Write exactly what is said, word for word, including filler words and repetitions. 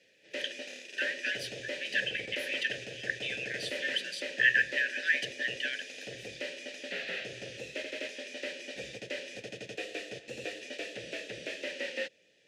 Rebels repeatedly defeated numerous forces and at their height entered